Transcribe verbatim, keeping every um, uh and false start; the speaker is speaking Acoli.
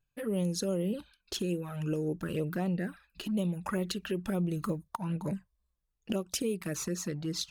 Rwenzori tye i wang lobo pa Uganda ki Democratic Republic of Congo dok tye i Kasese District.